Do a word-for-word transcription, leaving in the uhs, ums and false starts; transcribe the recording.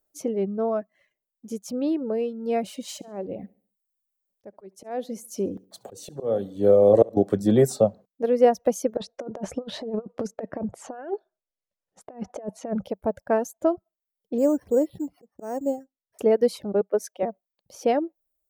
но детьми мы не ощущали такой тяжести. Спасибо, я рад был поделиться. Друзья, спасибо, что дослушали выпуск до конца. Ставьте оценки подкасту. И услышимся с вами в следующем выпуске. Всем